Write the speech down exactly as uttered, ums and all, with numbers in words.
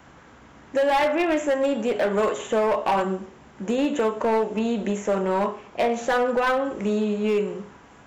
The library recently did a roadshow on Djoko Wibisono and Shangguan Liuyun.